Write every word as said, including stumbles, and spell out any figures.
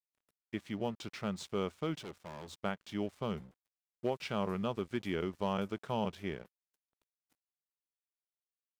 If you want to transfer photo files back to your phone, watch our another video via the card here.